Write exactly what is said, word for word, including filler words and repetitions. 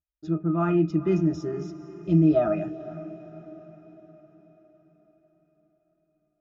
were provided to businesses in the area.